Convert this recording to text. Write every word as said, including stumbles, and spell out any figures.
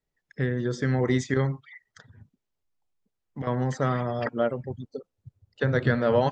Eh, yo soy Mauricio. Vamos a hablar un poquito. ¿Qué onda? ¿Qué onda? Vamos